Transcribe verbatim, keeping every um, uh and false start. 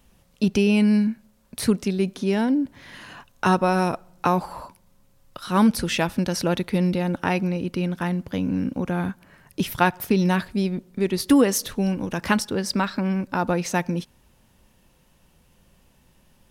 Ideen zu delegieren, aber auch Raum zu schaffen, dass Leute können deren eigene Ideen reinbringen. Oder ich frage viel nach, wie würdest du es tun oder kannst du es machen, aber ich sage nicht,